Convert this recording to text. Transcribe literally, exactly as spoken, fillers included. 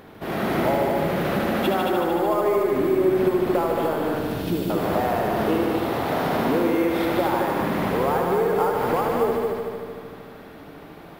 of January two thousand twelve. And it's New Year's time right here at Barrio.